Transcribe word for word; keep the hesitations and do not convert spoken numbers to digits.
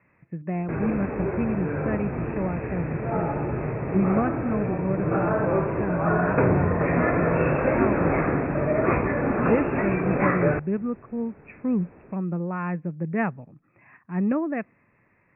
is that we must continue to study to show ourselves approved. We must know the Word of God for ourselves and not allow this way we get biblical truth from the lies of the devil. I know that